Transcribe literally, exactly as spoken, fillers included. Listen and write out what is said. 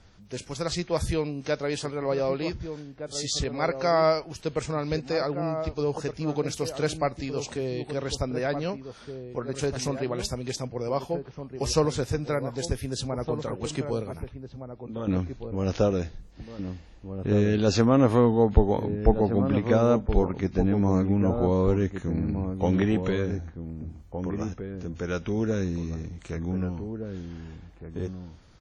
después de la situación que atraviesa el Real Valladolid, si se marca usted personalmente algún tipo de objetivo con estos tres partidos que, que restan de año, por el hecho de que son rivales también que están por debajo, o solo se centran en este fin de semana contra el Huesca y poder ganar. Bueno, buenas tardes. Eh, la semana fue un poco, un poco complicada porque tenemos algunos jugadores con, con gripe, con, por la temperatura y que algunos... Eh,